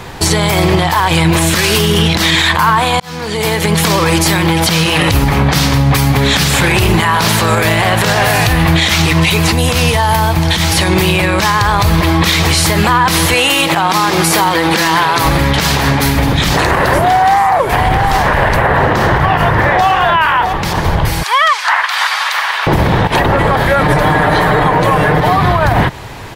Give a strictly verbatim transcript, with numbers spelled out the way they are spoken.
And I am free, I am living for eternity. Free now, forever. You picked me up, turned me around. You set my feet on solid ground.